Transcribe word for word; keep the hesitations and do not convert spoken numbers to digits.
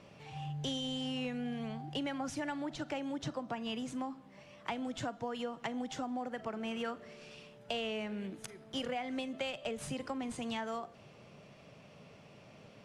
Y, y me emociona mucho que hay mucho compañerismo, hay mucho apoyo, hay mucho amor de por medio. Eh, y realmente el circo me ha enseñado